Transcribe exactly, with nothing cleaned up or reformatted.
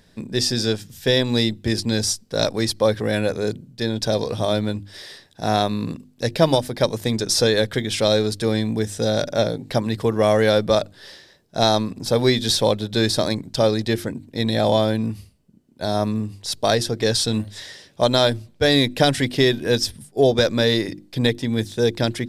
This is a family business that we spoke around at the dinner table at home, and um, they come off a couple of things that C- uh, Cricket Australia was doing with uh, a company called Rario, but um, so we decided to do something totally different in our own um, space, I guess. And I know, being a country kid, it's all about me connecting with the country